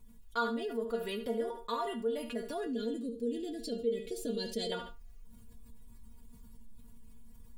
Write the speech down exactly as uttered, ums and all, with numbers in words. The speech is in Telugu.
ఆమె ఒక వెంటలో ఆరు బుల్లెట్లతో నాలుగు పులులను చంపినట్లు సమాచారం.